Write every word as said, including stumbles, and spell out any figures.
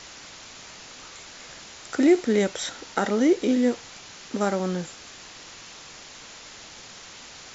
клип лепс орлы или вороны